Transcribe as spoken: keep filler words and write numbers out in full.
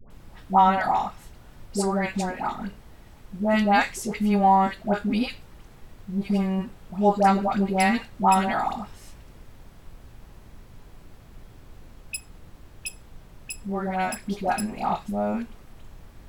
on or off. So we're going to turn it on. Then next, if you want a beep, you can hold down the button again, on or off. We're going to keep that in the off mode.